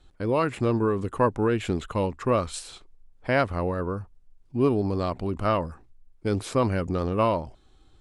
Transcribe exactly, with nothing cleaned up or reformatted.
A large number of the corporations called trusts have, however, little monopoly power, and some have none at all.